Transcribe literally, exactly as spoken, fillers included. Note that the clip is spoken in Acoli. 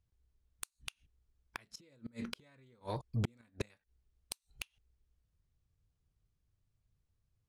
Acel med ki aryo bino adek.